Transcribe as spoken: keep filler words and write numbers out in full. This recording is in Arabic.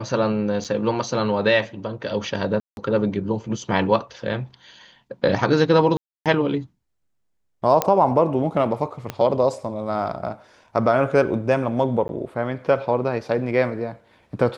مثلا سايب لهم مثلا ودائع في البنك او شهادات وكده بتجيب لهم فلوس مع الوقت، فاهم؟ آه، حاجه زي كده برضو حلوه ليه. اه طبعا برضو ممكن ابقى افكر في الحوار ده اصلا، انا ابقى اعمله كده لقدام لما اكبر، وفاهم انت الحوار ده هيساعدني جامد يعني. انت